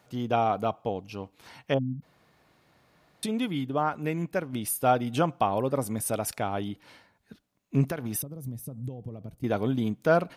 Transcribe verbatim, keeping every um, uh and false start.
da, da appoggio. Eh, si individua nell'intervista di Giampaolo trasmessa da Sky, intervista trasmessa dopo la partita con l'Inter,